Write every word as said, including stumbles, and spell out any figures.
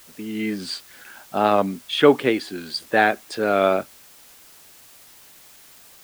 these um, showcases that uh,